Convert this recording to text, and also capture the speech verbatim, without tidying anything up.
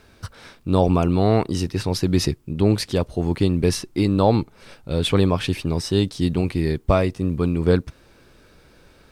normalement ils étaient censés baisser, donc ce qui a provoqué une baisse énorme euh, sur les marchés financiers, qui donc n'a pas été une bonne nouvelle